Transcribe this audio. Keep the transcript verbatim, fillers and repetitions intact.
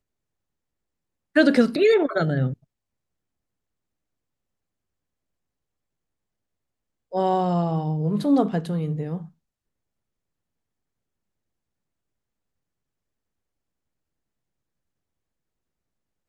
그래도 계속 뛰는 거잖아요. 와, 엄청난 발전인데요.